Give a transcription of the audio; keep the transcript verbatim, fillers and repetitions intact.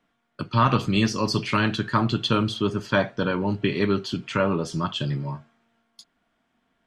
A part of me is also trying to come to terms with the fact that I won't be able to travel as much anymore.